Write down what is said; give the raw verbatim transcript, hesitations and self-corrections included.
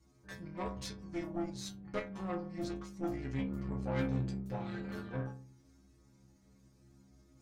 Note there was background music for the event provided by